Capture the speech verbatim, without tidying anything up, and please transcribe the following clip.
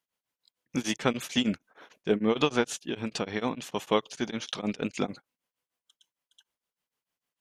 Sie kann fliehen, der Mörder setzt ihr hinterher und verfolgt sie den Strand entlang.